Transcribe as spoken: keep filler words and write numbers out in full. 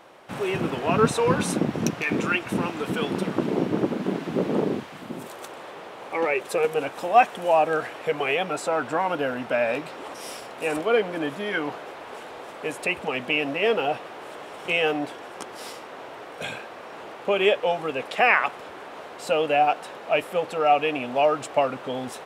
into the water source and drink from the filter. Alright, so I'm going to collect water in my M S R dromedary bag, and what I'm going to do is take my bandana and put it over the cap so that I filter out any large particles